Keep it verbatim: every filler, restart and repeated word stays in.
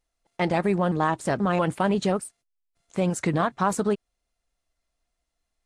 And everyone laughs at my unfunny jokes? Things could not possibly